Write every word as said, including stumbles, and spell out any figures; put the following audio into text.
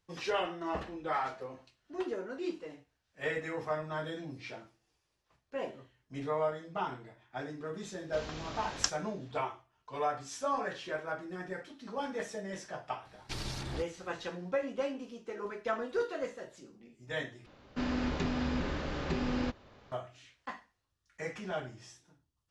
Buongiorno appuntato. Buongiorno, dite. Eh, devo fare una denuncia. Prego. Mi trovavo in banca, all'improvviso è entrata una pazza nuda con la pistola e ci ha rapinati a tutti quanti e se ne è scappata. Adesso facciamo un bel identikit e lo mettiamo in tutte le stazioni. Identikit? Ah. E chi l'ha visto?